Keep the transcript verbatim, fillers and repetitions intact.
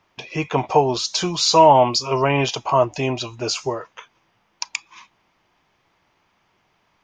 He composed two psalms arranged upon themes of this work.